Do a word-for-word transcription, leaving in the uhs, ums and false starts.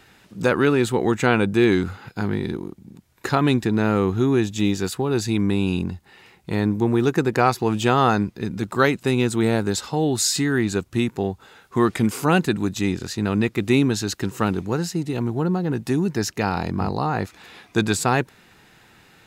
that really is what we're trying to do. I mean, coming to know who is Jesus, what does he mean? And when we look at the Gospel of John, the great thing is we have this whole series of people who are confronted with Jesus. You know, Nicodemus is confronted. What does he do? I mean, what am I going to do with this guy in my life? The disciple.